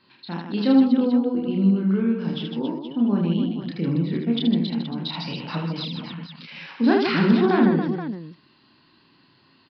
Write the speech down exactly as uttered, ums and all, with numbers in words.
자, 이 정도 인물을 가지고 성권이 어떻게 용의술을 펼쳤는지 한번 자세히 봐보겠습니다. 우선 장소라는